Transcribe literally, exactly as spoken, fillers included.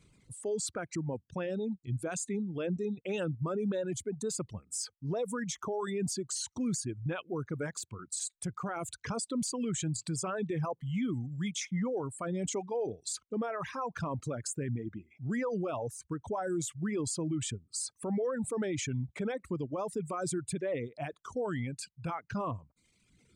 A full spectrum of planning, investing, lending, and money management disciplines. Leverage Corient's exclusive network of experts to craft custom solutions designed to help you reach your financial goals, no matter how complex they may be. Real wealth requires real solutions. For more information, connect with a wealth advisor today at corient dot com.